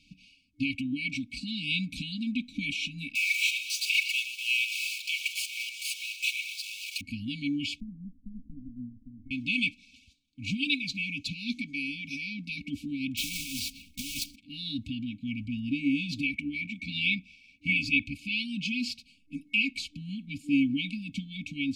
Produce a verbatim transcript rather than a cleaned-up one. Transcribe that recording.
Doctor Roger Klein called into question the actions taken by Doctor Fauci in response to the COVID pandemic. Joining us now to talk about how Doctor Fauci has lost all public credibility is Doctor Roger Klein. He is a pathologist, an expert with the Regulatory Trans